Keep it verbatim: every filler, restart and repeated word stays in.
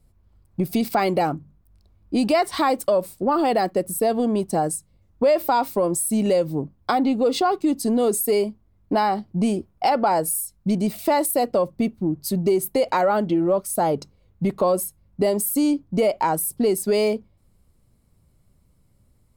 you fit find am. E get height of one hundred thirty-seven meters wey far from sea level, and e go shock you to know say na the Ebers be the first set of people to dey stay around the rock side because dem see there as place wey